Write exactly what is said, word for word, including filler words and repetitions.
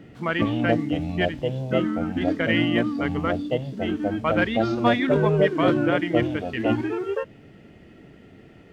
Маришка, не сердись, ты скорее согласись, подари свою любовь, не подари мне, что семьи.